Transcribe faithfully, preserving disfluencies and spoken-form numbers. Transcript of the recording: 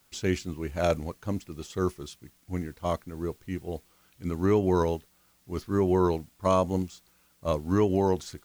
conversations we had and what comes to the surface when you're talking to real people in the real world with real world problems, uh, real world success.